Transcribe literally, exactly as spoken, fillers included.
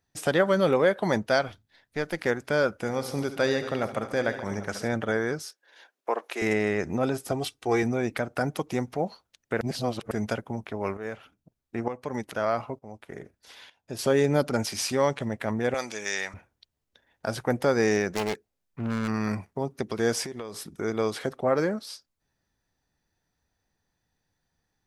Estaría bueno, lo voy a comentar. Fíjate que ahorita tenemos un detalle ahí con la parte de la comunicación en redes, porque no le estamos pudiendo dedicar tanto tiempo, pero vamos a intentar como que volver. Igual por mi trabajo, como que estoy en una transición que me cambiaron de, haz cuenta de, de mm, ¿cómo te podría decir? Los, de los headquarters.